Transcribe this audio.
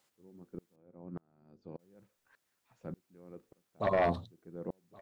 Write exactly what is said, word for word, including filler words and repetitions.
تروما كده صغيرة وأنا صغير، حصلت لي وأنا اتفرجت على اه فيلم كده رعب.